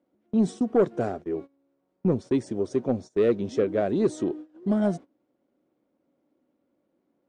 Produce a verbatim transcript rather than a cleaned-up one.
insuportável. Não sei se você consegue enxergar isso, mas